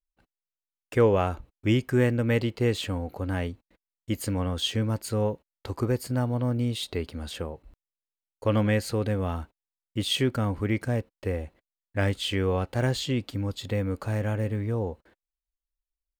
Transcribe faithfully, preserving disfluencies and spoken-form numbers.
今日はウィークエンドメディテーションを行い、いつもの週末を特別なものにしていきましょう。この瞑想では、いっしゅうかんを振り返って、来週を新しい気持ちで迎えられるよう、